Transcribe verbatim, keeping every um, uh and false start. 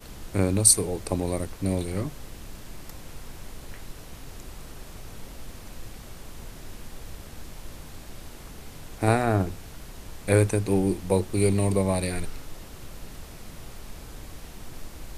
Ee, nasıl o, tam olarak ne oluyor? Ha, evet evet, o Balıklı Göl'ün orada var yani.